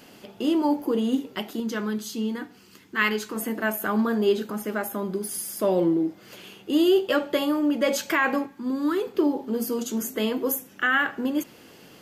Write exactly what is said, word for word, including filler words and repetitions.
E Mucuri, aqui em Diamantina, na área de concentração, manejo e conservação do solo. E eu tenho me dedicado muito nos últimos tempos a ministrar